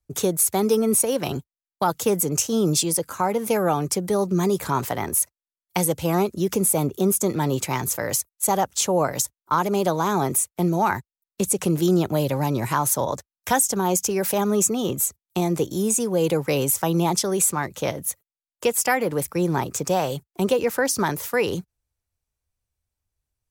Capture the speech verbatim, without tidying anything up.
kids spending and saving, while kids and teens use a card of their own to build money confidence. As a parent, you can send instant money transfers, set up chores, automate allowance, and more. It's a convenient way to run your household, customized to your family's needs, and the easy way to raise financially smart kids. Get started with Greenlight today and get your first month free